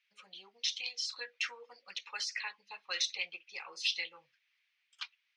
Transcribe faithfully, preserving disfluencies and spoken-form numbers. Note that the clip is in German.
von Jugendstil-Skulpturen und Postkarten vervollständigt die Ausstellung.